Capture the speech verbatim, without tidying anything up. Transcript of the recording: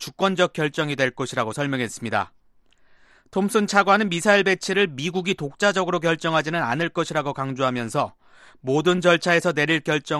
주권적 결정이 될 것이라고 설명했습니다. 톰슨 차관은 미사일 배치를 미국이 독자적으로 결정하지는 않을 것이라고 강조하면서 모든 절차에서 내릴 결정